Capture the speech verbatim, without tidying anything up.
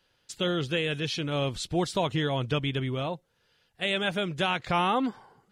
Thursday edition of Sports Talk here on W W L, A M F M dot com.